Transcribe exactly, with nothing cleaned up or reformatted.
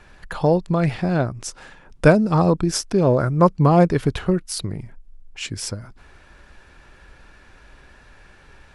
Hold my hands. Then I'll be still and not mind if it hurts me, she said.